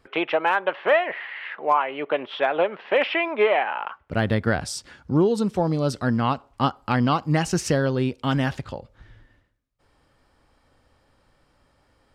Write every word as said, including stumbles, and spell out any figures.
Teach a man to fish? Why, you can sell him fishing gear. But I digress. Rules and formulas are not uh, are not necessarily unethical.